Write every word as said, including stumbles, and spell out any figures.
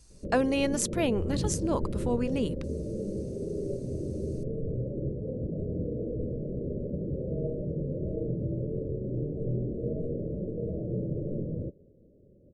Only in the spring, let us look before we leap.